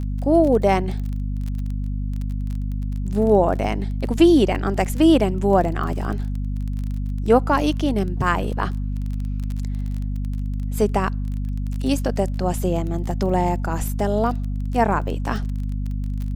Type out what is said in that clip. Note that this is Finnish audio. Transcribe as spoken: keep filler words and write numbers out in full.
kuuden vuoden, eiku viiden, anteeksi, viiden vuoden ajan, joka ikinen päivä, sitä istutettua siementä tulee kastella ja ravita.